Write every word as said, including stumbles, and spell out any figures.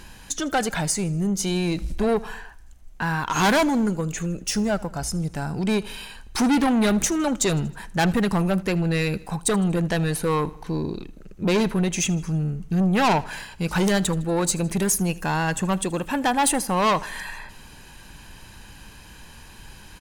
수준까지 갈 수 있는지도 아, 알아놓는 건 중, 중요할 것 같습니다. 우리 부비동염 축농증 남편의 건강 때문에 걱정된다면서 그 메일 보내주신 분은요, 관련한 정보 지금 드렸으니까 종합적으로 판단하셔서